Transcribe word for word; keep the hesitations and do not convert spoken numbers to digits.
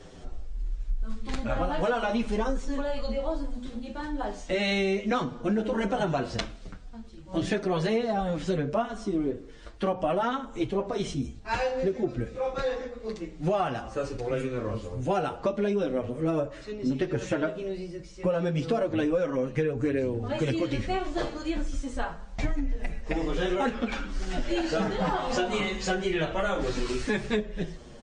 Ben voilà, voilà la différence. Pour la des roses, vous ne tourniez pas en valse? Et non, on ne tournait pas en valse. On se croisait, on faisait le pas, trois pas là et trois pas ici. Ah, le couple. Trois pas voilà. Ça c'est pour la Lune Rose. Voilà, comme la Lune Rose. Notez que c'est la même histoire que la Lune Rose, que, que, que, que les côtés. Vous allez nous dire si c'est ça. Comment vous allez ça, ça, dit, ça dit la parole.